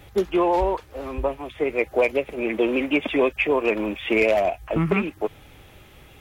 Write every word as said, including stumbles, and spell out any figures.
Yo, bueno, si recuerdas, en el dos mil dieciocho renuncié a, al uh-huh. P R I,